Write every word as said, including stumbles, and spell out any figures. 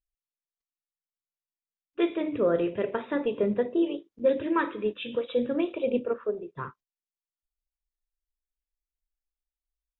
Detentori per passati tentativi del primato di cinquecento metri di profondità.